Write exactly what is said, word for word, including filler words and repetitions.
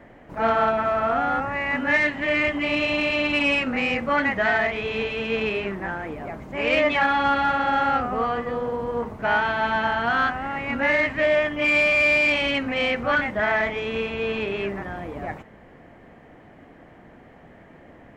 Ми з ними бондарівна, як синя голубка. Ми з ними бондарівна,